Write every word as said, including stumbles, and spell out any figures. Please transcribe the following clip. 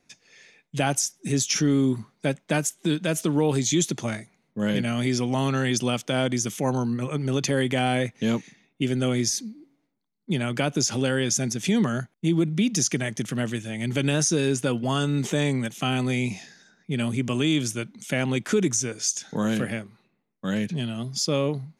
that's his true, that that's the, that's the role he's used to playing. Right. You know, he's a loner. He's left out. He's a former mil- military guy. Yep. Even though he's, you know, got this hilarious sense of humor, he would be disconnected from everything. And Vanessa is the one thing that finally, you know, he believes that family could exist right. for him. Right. You know, so